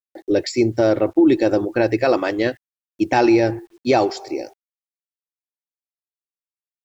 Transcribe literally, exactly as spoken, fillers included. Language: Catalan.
l'extinta República Democràtica Alemanya, Itàlia i Àustria.